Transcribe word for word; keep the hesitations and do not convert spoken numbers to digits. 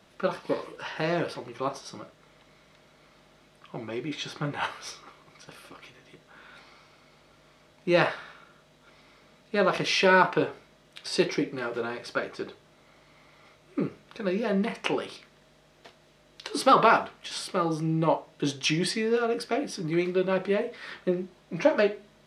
I feel like I've got hair or something, glass or something. Or maybe it's just my nose. It's a fucking idiot. Yeah. Yeah, like a sharper citric note than I expected. Hmm, kind of, yeah, nettly. Doesn't smell bad, just smells not as juicy as I'd expect. It's a New England I P A. And I'm trying to make